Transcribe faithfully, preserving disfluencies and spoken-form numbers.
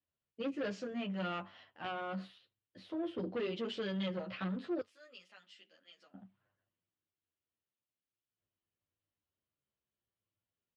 你指的是那个呃松鼠桂鱼，就是那种糖醋汁淋上去的那种。